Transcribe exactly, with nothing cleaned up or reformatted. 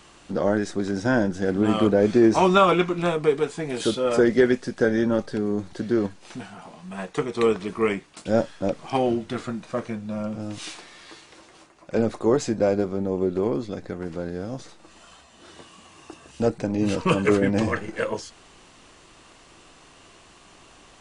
The artist with his hands, he had really no. good ideas. Oh no, but no, but, but the thing is, so, uh, so he gave it to Tellino to to do. Oh man, took it to a degree. Yeah, yeah. Whole different fucking. Uh, uh, and of course, he died of an overdose, like everybody else. Not Tellino, Tamburini. Everybody else.